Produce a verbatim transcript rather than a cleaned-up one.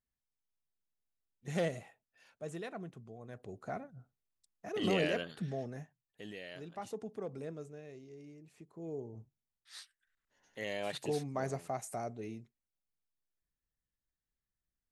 É. Mas ele era muito bom, né, pô? O cara. Era Ele não, ele é era. muito bom, né? Ele Mas é. ele passou por problemas, né? E aí ele ficou. É, eu acho que ele Ficou mais ficou. afastado aí.